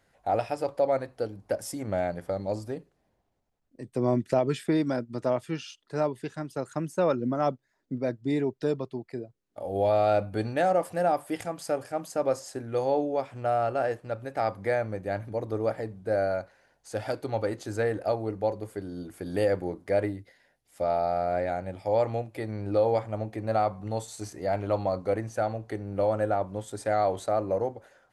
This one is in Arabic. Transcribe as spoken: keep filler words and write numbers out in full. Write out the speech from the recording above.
على حسب طبعا الت- التقسيمة، يعني فاهم قصدي. انت ما بتلعبوش فيه، ما, ما تعرفوش تلعبوا فيه خمسة لخمسة، ولا الملعب بيبقى كبير وبتهبط وكده؟ وبنعرف نلعب فيه خمسة لخمسة، بس اللي هو احنا لا احنا بنتعب جامد يعني، برضو الواحد آه، صحته ما بقتش زي الأول برضو في ال- في اللعب والجري. فيعني الحوار ممكن اللي هو احنا ممكن نلعب نص س- يعني لو مأجرين ساعة ممكن اللي هو نلعب نص ساعة أو ساعة إلا ربع،